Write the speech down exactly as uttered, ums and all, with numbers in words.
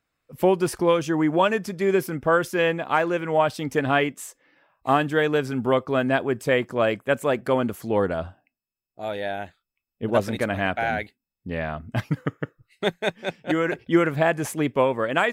full disclosure, we wanted to do this in person. I live in Washington Heights. Andre lives in Brooklyn. That would take like, that's like going to Florida. Oh, yeah. It Enough wasn't going to happen. Bag. Yeah. you would you would have had to sleep over. And I